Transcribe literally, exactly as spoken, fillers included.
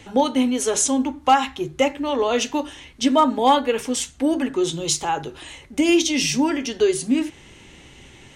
modernização do Parque Tecnológico de Mamógrafos Públicos no Estado. Desde julho de dois mil e vinte,